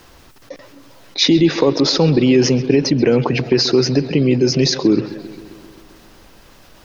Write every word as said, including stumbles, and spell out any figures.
Tire fotos sombrias em preto e branco de pessoas deprimidas no escuro.